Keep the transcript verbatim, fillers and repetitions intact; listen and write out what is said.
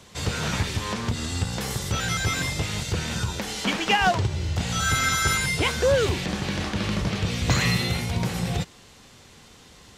Here we go! Yahoo!